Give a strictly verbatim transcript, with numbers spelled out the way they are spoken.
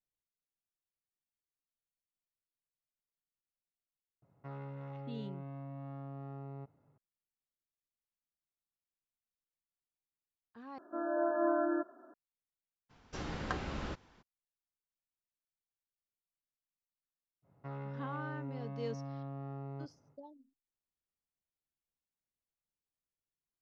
Sim. Ah. Ai, meu Deus do céu.